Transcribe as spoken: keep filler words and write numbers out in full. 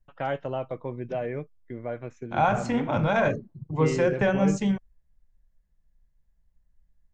carta lá para convidar eu, que vai Ah, facilitar sim, muito. mano, é. E Você tendo depois, assim